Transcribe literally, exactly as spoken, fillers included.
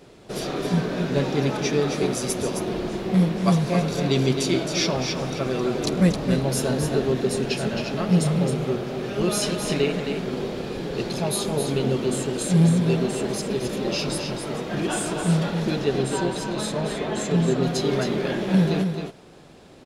L'intellectuel existera. Mm. Par contre, les métiers changent à travers le temps. Oui. Maintenant, c'est un symbole de ce challenge-là, parce qu'on veut recycler et transformer nos ressources, mm. des ressources qui réfléchissent plus mm. que des ressources qui sont sur des métiers manuels. Mm.